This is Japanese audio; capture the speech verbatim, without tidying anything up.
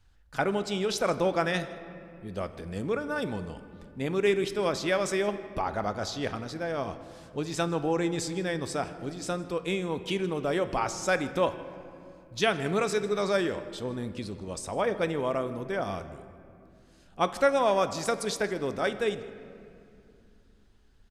カルモチンよしたらどうかね。だって眠れないもの。眠れる人は幸せよ。バカバカしい話だよ。おじさんの亡霊に過ぎないのさ。おじさんと縁を切るのだよ、バッサリと。じゃあ眠らせてくださいよ。少年貴族は爽やかに笑うのである。芥川は自殺したけど大体